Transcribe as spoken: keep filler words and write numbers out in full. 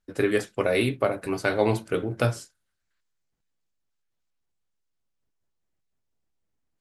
trivias por ahí para que nos hagamos preguntas.